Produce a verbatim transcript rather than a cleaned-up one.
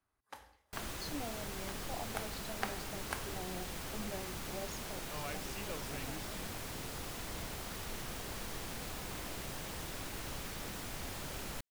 Oh, I see those things.